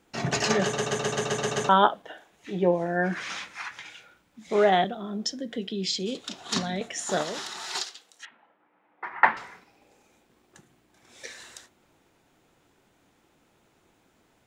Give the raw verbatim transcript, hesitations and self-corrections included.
just pop your bread onto the cookie sheet like so.